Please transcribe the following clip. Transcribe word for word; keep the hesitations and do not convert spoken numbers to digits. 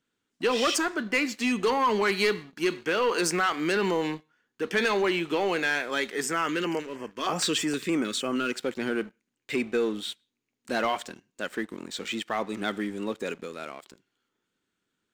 Yo, what type of dates do you go on where your your bill is not minimum, depending on where you going at, like, it's not a minimum of a buck? Also, she's a female, so I'm not expecting her to pay bills that often, that frequently. So she's probably never even looked at a bill that often.